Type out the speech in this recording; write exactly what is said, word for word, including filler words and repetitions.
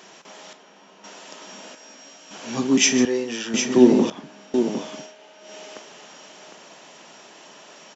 Могучий рейнджер турбо.